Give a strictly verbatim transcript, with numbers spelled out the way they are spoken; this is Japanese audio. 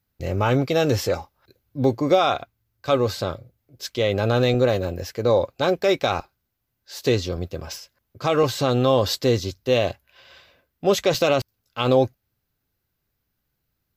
ね、前向きなんですよ。僕がカルロスさん付き合いななねんぐらいなんですけど、何回かステージを見てます。カルロスさんのステージって、もしかしたらあの